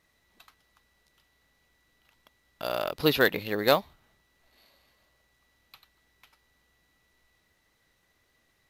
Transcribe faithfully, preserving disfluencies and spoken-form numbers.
Uh, police radio, here we go.